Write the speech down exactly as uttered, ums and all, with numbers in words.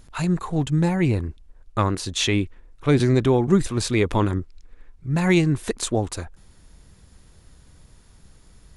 "I am called Marian," answered she, closing the door ruthlessly upon him. "Marian Fitzwalter."